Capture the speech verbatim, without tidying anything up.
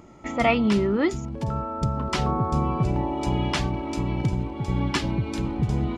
that I use.